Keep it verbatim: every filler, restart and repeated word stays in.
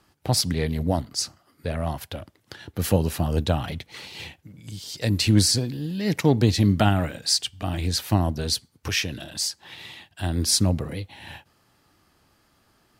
possibly only once thereafter, before the father died. And he was a little bit embarrassed by his father's pushiness and snobbery.